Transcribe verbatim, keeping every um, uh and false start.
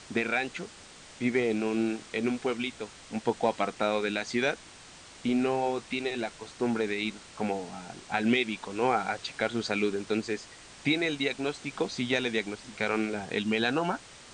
de rancho, vive en un, en un pueblito un poco apartado de la ciudad y no tiene la costumbre de ir como a, al médico, ¿no? A, a checar su salud. Entonces tiene el diagnóstico, sí ya le diagnosticaron la, el melanoma,